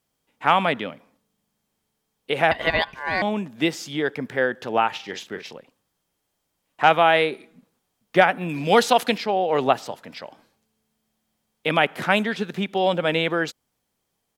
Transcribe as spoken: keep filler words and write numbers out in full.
How am I doing? Have I grown this year compared to last year spiritually? Have I gotten more self-control or less self-control? Am I kinder to the people and to my neighbors?